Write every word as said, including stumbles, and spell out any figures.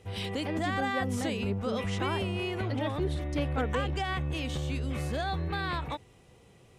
Eligible young men may prove shy and refuse to take our bait.